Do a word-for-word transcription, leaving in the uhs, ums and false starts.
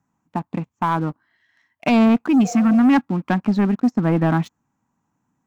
apprezzato. E quindi secondo me appunto anche solo per questo vai da una